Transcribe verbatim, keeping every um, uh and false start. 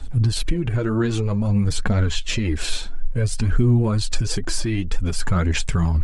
A dispute had arisen among the Scottish chiefs as to who was to succeed to the Scottish throne.